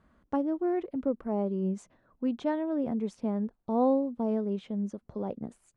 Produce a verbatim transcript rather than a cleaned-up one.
By the word improprieties, we generally understand all violations of politeness.